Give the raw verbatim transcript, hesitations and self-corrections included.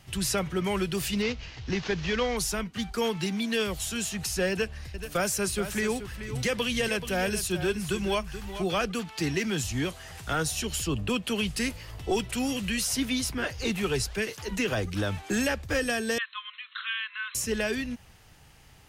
Tout simplement le Dauphiné, les faits de violence impliquant des mineurs se succèdent. Face à ce fléau, Gabriel Attal se donne deux mois pour adopter les mesures. Un sursaut d'autorité autour du civisme et du respect des règles. L'appel à l'aide en Ukraine, c'est la une.